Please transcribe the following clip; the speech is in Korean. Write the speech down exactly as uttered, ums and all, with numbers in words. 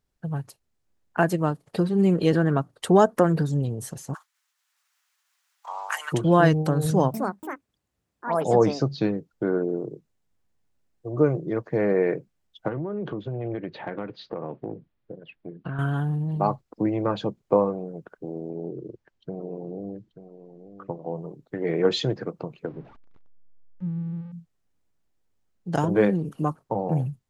맞아. 아직 막 교수님, 예전에 막 좋았던 교수님 있었어? 아니면 좋아했던 교수, 수업? 수업. 어, 어, 있었지. 있었지. 그, 은근 이렇게 젊은 교수님들이 잘 가르치더라고. 그래가지고, 아, 막 부임하셨던 그 교수님, 그런 거는 되게 열심히 들었던 기억이 나. 음, 근데, 나는 막, 어, 응.